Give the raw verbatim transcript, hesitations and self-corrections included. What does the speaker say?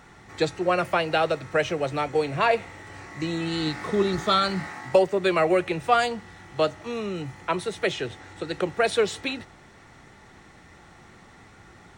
just to want to find out that the pressure was not going high. The cooling fan, both of them are working fine, but mm, I'm suspicious. So the compressor speed,